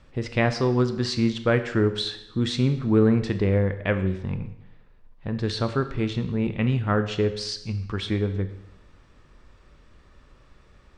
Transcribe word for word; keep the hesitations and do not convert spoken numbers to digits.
His castle was besieged by troops who seemed willing to dare everything, and to suffer patiently any hardships in pursuit of victory.